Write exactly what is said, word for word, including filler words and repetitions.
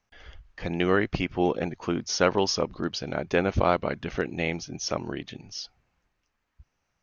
Kanuri people include several subgroups and identify by different names in some regions.